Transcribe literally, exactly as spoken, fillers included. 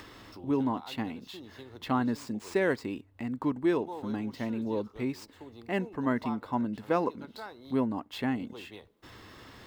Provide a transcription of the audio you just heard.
will not change. China's sincerity and goodwill for maintaining world peace and promoting common development will not change.